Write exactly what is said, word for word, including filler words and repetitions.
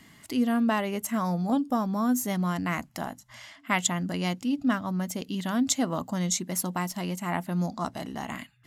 ایران برای تعامل با ما ضمانت داد. هرچند باید دید مقامات ایران چه واکنشی به صحبت‌های طرف مقابل دارن.